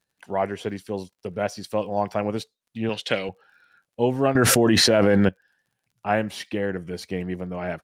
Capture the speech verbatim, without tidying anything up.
Roger said he feels the best he's felt in a long time with his heel toe. Over under forty-seven. I am scared of this game, even though I have